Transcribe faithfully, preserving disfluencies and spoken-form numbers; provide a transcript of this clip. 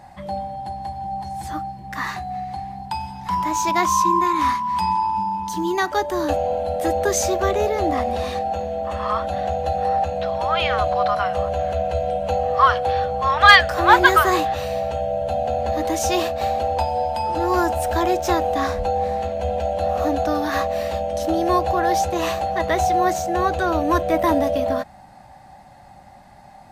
そっか。私が死んだら君のことずっと縛れるんだね。は？どういうことだよ。おい、お前、ごめんなさい。私もう疲れちゃった。本当は君も殺して私も死のうと思ってたんだけど。